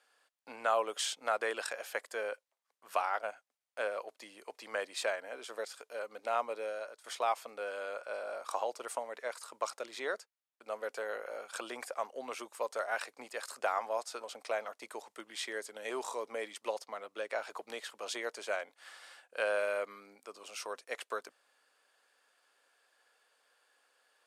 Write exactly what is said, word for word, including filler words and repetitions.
nauwelijks nadelige effecten waren uh, op, die, op die medicijnen. Hè. Dus er werd uh, met name de, het verslavende uh, gehalte ervan werd echt gebagatelliseerd. En dan werd er uh, gelinkt aan onderzoek wat er eigenlijk niet echt gedaan was. Er was een klein artikel gepubliceerd in een heel groot medisch blad, maar dat bleek eigenlijk op niks gebaseerd te zijn. Um, dat was een soort expert